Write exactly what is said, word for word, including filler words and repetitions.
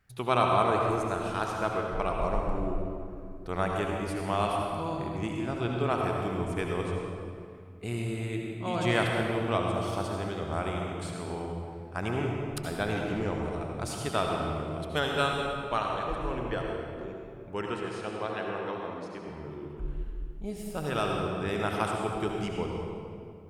Στο παραπάνω, έχεις να χάσει τα παραπάνω που το να κερδίσει η ομάδα σου. Επειδή είδα το τώρα φέτος, φέτος. Και ας πούμε το πράγμα, θα χάσετε με τον Άρη, ξέρω εγώ. Αν ήμουν, αν ήταν η δική μου ομάδα, ασχετά το μου. Ας πούμε, αν ήταν ο Παναθηναϊκός με τον Ολυμπιακό. Μπορεί το σεσσιά του Παναθηναϊκού να κάνω να πιστεύω. Δεν θα ήθελα να χάσω από οποιοδήποτε.